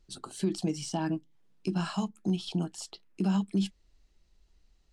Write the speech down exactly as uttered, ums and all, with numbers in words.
so gefühlsmäßig sagen, überhaupt nicht nutzt, überhaupt nicht